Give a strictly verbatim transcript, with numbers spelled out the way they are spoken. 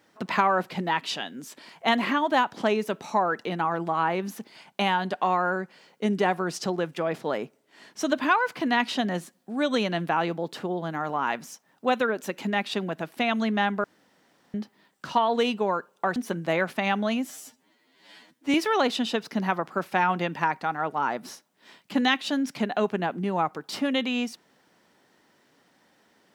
the power of connections and how that plays a part in our lives and our endeavors to live joyfully. So the power of connection is really an invaluable tool in our lives, whether it's a connection with a family member, colleague, or our and their families. These relationships can have a profound impact on our lives. Connections can open up new opportunities,